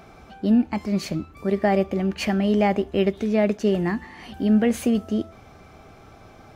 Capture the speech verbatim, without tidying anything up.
inattention, ഒരു കാര്യത്തിലും ക്ഷമയില്ലാതെ എടുത്തുചാടി ചെയ്യുന്ന ഇമ്പൾസിവിറ്റി